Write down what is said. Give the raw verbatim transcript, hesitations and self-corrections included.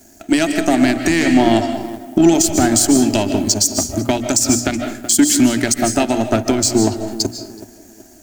Me jatketaan meidän teemaa ulospäin suuntautumisesta, joka on tässä nyt tämän syksyn oikeastaan tavalla tai toisella se